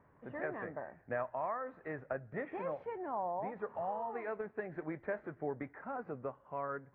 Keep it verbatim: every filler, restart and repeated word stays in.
What's your number? Now, ours is additional. Additional. These are all the other things that we've tested for because of the hard